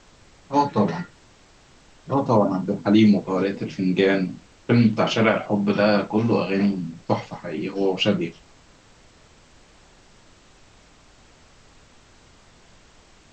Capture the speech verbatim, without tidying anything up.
اه طبعا. اه طبعا، عبد الحليم وقارئة الفنجان، الفيلم بتاع شارع الحب ده كله أغاني تحفة حقيقي، هو وشادية.